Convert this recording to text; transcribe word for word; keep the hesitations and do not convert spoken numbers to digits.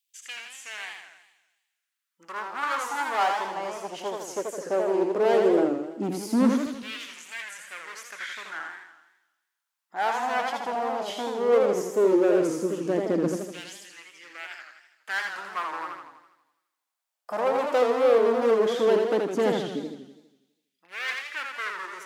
Другой основательно изучил все цеховые правила и все, что должен знать цеховой старшина. А значит, ему ничего не стоило рассуждать о государственных делах. Так думал он. Кроме того, он умел вышивать подтяжки.